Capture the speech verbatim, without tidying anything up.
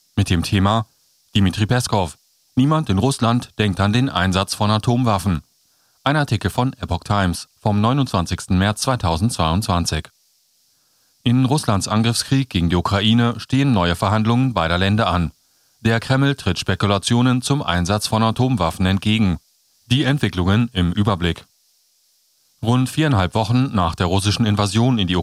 mit dem Thema Dmitri Peskov. Niemand in Russland denkt an den Einsatz von Atomwaffen. Ein Artikel von Epoch Times vom neunundzwanzigsten März zweitausendzweiundzwanzig. In Russlands Angriffskrieg gegen die Ukraine stehen neue Verhandlungen beider Länder an. Der Kreml tritt Spekulationen zum Einsatz von Atomwaffen entgegen. Die Entwicklungen im Überblick. Rund viereinhalb Wochen nach der russischen Invasion in die